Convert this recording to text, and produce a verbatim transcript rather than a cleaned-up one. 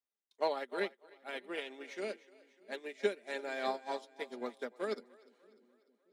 Oh, I agree. I agree, and we should. And we should. And I, I'll, I'll take it one step further.